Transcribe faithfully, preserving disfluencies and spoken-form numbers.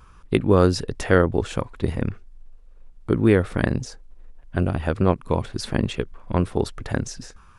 It was a terrible shock to him. But we are friends, and I have not got his friendship on false pretenses.